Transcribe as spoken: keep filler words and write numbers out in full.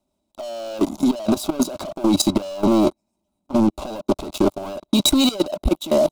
Uh, yeah, this was a couple weeks ago. Let me, let me pull up the picture for it. You tweeted a picture